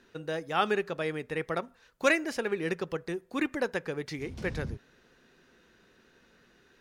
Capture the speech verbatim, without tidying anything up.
இந்த யாமிருக்க பயமே திரைப்படம் குறைந்த செலவில் எடுக்கப்பட்டு குறிப்பிடத்தக்க வெற்றியை பெற்றது.